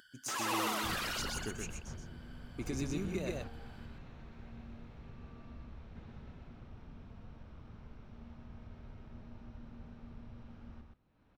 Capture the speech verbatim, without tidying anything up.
subscriptions. Because if you get